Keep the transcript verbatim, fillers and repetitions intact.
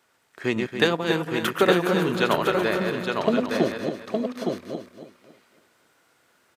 괜히 내가 보기에는 특별하게 큰 문제는 없는데 통풍, 통풍